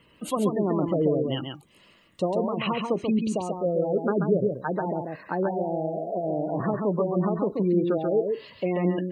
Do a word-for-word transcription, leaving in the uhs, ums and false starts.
A funny thing I'm going to tell you right now. To all my Hatzel peeps out there, right? I get it. I got a, I got a, a Hatzel brand, Hatzel fuse, right? And